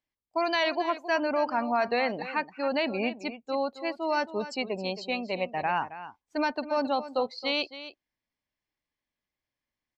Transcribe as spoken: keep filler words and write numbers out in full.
코로나십구 확산으로 강화된 학교 내 밀집도 최소화 조치 등이 시행됨에 따라 스마트폰 접속 시